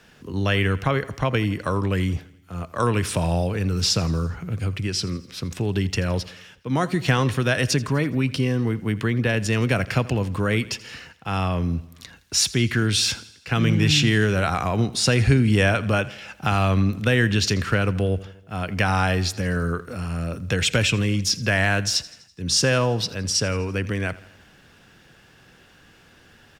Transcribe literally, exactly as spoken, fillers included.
later, probably probably early uh, early fall into the summer. I hope to get some some full details. But mark your calendar for that. It's a great weekend. We we bring dads in. We got a couple of great um, speakers coming mm. this year that I, I won't say who yet, but um, they are just incredible uh, guys. They're uh, they're special needs dads themselves, and so they bring that